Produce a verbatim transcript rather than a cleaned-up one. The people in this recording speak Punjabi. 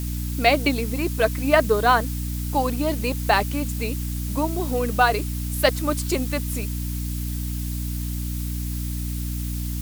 ਮੈਂ ਡਿਲੀਵਰੀ ਪ੍ਰਕਿਰਿਆ ਦੌਰਾਨ ਕੋਰੀਅਰ ਦੇ ਪੈਕੇਜ ਦੇ ਗੁੰਮ ਹੋਣ ਬਾਰੇ ਸੱਚਮੁੱਚ ਚਿੰਤਤ ਸੀ।